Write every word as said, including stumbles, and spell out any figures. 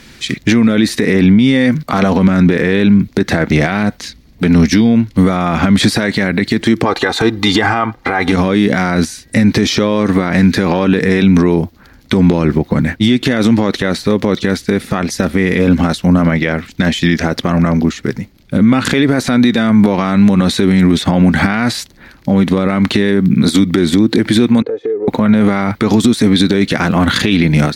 ژورنالیست علمیه، علاقه‌مند به علم، به طبیعت، به نجوم و همیشه سعی کرده که توی پادکست های دیگه هم رگه هایی از انتشار و انتقال علم رو دنبال بکنه. یکی از اون پادکست ها پادکست فلسفه علم هست، اونم اگر نشیدید حتما اونم گوش بدین. من خیلی پسندیدم، واقعا مناسب این روزهامون هست. امیدوارم که زود به زود اپیزود منتشر بکنه و به خصوص اپیزودهایی که الان خیلی نیاز